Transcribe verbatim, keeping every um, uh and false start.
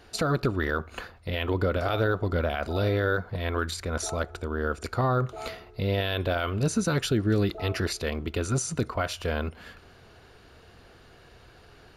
start with the rear, and we'll go to other, we'll go to add layer, and we're just going to select the rear of the car. And um, this is actually really interesting because this is the question